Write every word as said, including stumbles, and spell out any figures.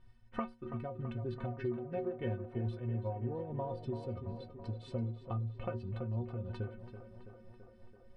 Trust that the government of this country will never again force any of our royal master's servants to so unpleasant an alternative.